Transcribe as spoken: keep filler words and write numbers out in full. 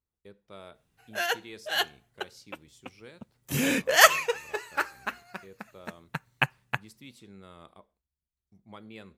Это интересный, красивый сюжет. Это действительно момент